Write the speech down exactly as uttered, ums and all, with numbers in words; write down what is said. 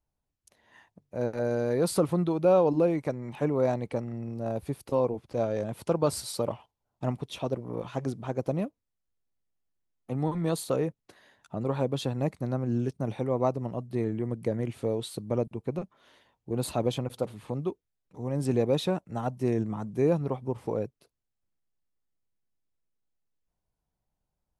آه، يس الفندق ده والله كان حلو يعني، كان آه، فيه فطار وبتاع يعني، فطار بس الصراحة انا ما كنتش حاضر حاجز بحاجة تانية. المهم يس ايه، هنروح يا باشا هناك ننام ليلتنا الحلوة بعد ما نقضي اليوم الجميل في وسط البلد وكده. ونصحى يا باشا نفطر في الفندق، وننزل يا باشا نعدي المعدية نروح بور فؤاد.